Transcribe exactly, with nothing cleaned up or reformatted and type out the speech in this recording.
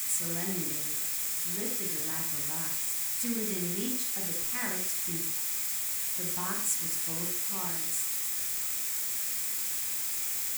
Solemnity lifted the lacquer box to within reach of the parrot's beak. The box was full of cards.